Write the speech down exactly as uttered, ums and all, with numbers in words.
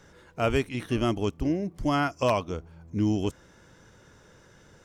avec écrivain breton point org. Nous